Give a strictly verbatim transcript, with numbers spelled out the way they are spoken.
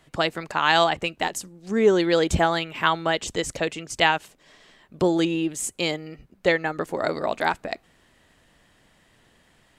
play from Kyle. I think that's really, really telling how much this coaching staff believes in their number four overall draft pick.